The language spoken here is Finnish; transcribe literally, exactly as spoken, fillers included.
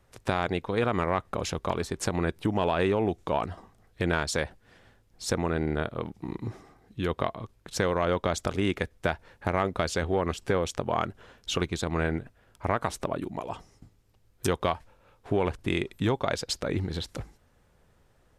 tämä niinku elämän rakkaus, joka oli sitten semmoinen, että Jumala ei ollutkaan enää se semmoinen, joka seuraa jokaista liikettä, hän rankaisee huonosta teosta, vaan se olikin semmoinen rakastava Jumala, joka huolehtii jokaisesta ihmisestä.